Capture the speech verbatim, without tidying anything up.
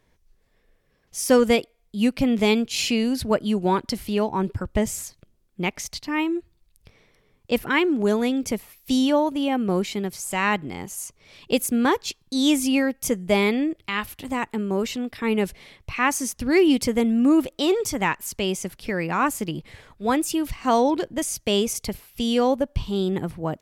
so that you can then choose what you want to feel on purpose next time. If I'm willing to feel the emotion of sadness, it's much easier to then, after that emotion kind of passes through you, to then move into that space of curiosity. Once you've held the space to feel the pain of what